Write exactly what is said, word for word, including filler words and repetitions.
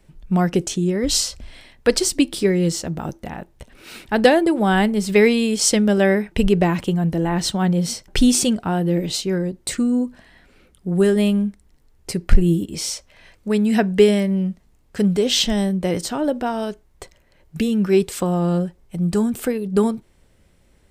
marketeers, but just be curious about that. And the other one is very similar, piggybacking on the last one, is pleasing others. You're too willing to please. When you have been conditioned that it's all about being grateful and don't for, don't